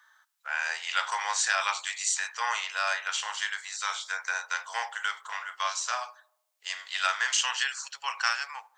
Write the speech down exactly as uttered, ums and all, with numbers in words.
Ben, il a commencé à l'âge de dix-sept ans, il a, il a changé le visage d'un d'un- d'un grand club comme le Barça, et il a même changé le football carrément.